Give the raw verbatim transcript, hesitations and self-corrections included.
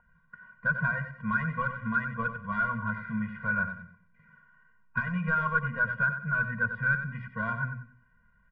Das heißt, mein Gott, mein Gott, warum hast du mich verlassen? Einige aber, die da standen, als sie das hörten, die sprachen,